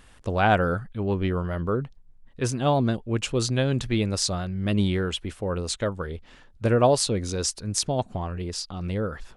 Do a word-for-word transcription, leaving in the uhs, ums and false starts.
The latter, it will be remembered, is an element which was known to be in the Sun many years before the discovery, that it also exists in small quantities on the Earth.